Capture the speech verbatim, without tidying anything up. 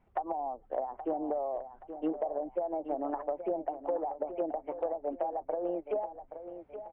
Estamos eh, haciendo intervenciones en unas doscientas escuelas, doscientas escuelas en toda la provincia,